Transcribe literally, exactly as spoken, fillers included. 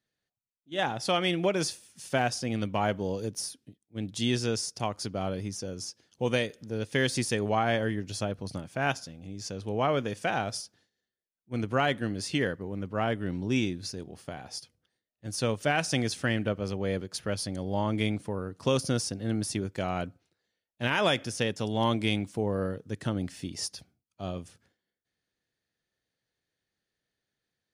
Yeah. So, I mean, what is fasting in the Bible? It's when Jesus talks about it, he says, well, they, the Pharisees say, why are your disciples not fasting? And he says, well, why would they fast when the bridegroom is here? But when the bridegroom leaves, they will fast. And so fasting is framed up as a way of expressing a longing for closeness and intimacy with God. And I like to say it's a longing for the coming feast of